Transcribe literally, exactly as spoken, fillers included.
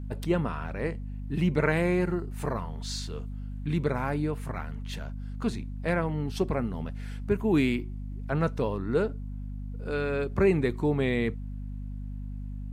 a chiamare Libraire France, libraio Francia, così, era un soprannome, per cui Anatole eh, prende come